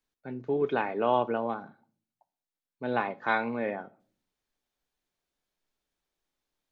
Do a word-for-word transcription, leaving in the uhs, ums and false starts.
มันพูดหลายรอบแล้วอะ มันหลายครั้งเลยอะ